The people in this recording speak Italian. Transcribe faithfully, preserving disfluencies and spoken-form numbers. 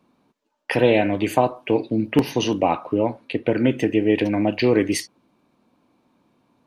Creano di fatto un tuffo subacqueo che permette di avere una maggiore disponibilità